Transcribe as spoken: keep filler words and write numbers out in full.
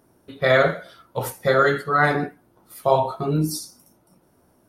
A pair of peregrine falcons.